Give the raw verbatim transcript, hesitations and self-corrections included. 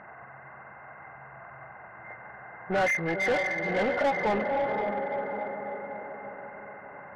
Нажмите на микрофон.